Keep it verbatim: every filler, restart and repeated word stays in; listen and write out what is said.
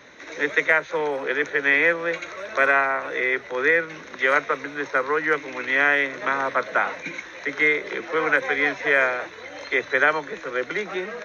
en este caso el F N R, para eh, poder llevar también desarrollo a comunidades más apartadas. Así que fue una experiencia que esperamos que se replique.